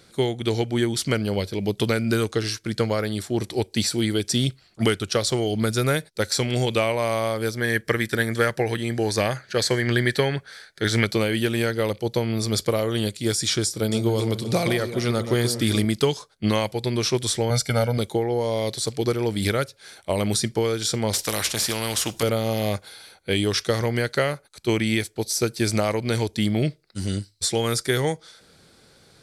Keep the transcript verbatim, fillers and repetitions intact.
kto ho bude usmerňovať, lebo to nedokážeš pri tom varení furt od tých svojich vecí, bude to časovo obmedzené, tak som mu ho dal a viac menej prvý tréning dve a pol hodiny bol za časovým limitom, takže sme to nevideli jak, ale potom sme spravili nejakých asi šesť tréningov a sme to dali akože nakoniec v tých limitoch. No a potom došlo to slovenské národné kolo a to sa podarilo vyhrať, ale musím povedať, že som mal strašne silného supera Joška Hromiaka, ktorý je v podstate z národného tímu uh-huh. slovenského.